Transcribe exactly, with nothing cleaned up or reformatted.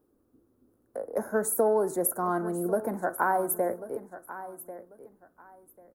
her soul is just gone. When you look in her eyes, there,